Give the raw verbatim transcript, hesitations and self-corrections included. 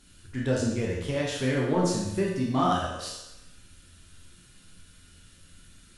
Who doesn't get a cash fare once in fifty miles?